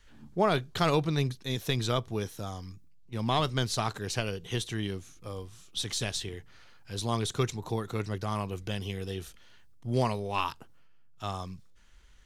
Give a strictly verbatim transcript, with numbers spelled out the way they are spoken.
want to kind of open things, things up with, um, you know, Monmouth men's soccer has had a history of, of success here. As long as Coach McCourt, Coach McDonald have been here, they've won a lot. Um,